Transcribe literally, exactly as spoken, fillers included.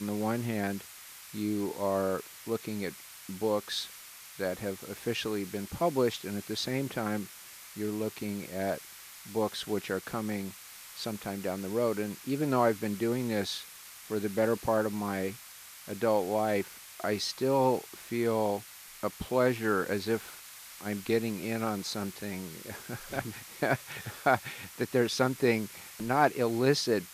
On the one hand, you are looking at books that have officially been published, and at the same time, you're looking at books which are coming sometime down the road. And even though I've been doing this for the better part of my adult life, I still feel a pleasure as if I'm getting in on something, that there's something not illicit,